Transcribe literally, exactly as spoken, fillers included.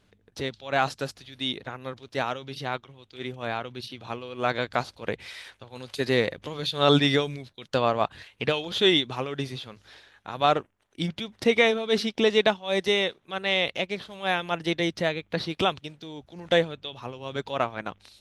যে পরে আস্তে আস্তে যদি রান্নার প্রতি আরো বেশি আগ্রহ তৈরি হয়, আরো বেশি ভালো লাগা কাজ করে, তখন হচ্ছে যে প্রফেশনাল দিকেও মুভ করতে পারবা। এটা অবশ্যই ভালো ডিসিশন। আবার ইউটিউব থেকে এভাবে শিখলে যেটা হয় যে মানে এক এক সময় আমার যেটা ইচ্ছা এক একটা শিখলাম, কিন্তু কোনোটাই হয়তো ভালোভাবে করা হয় না।